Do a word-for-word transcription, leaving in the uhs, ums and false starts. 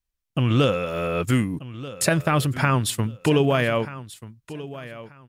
and love you. ten thousand pounds from Bulawayo.